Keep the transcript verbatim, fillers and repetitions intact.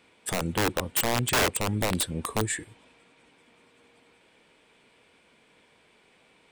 反对把宗教装扮成科学。